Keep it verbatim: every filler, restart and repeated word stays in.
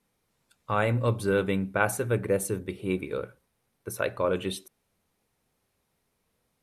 I'm observing passive-aggressive behavior, the psychologist said.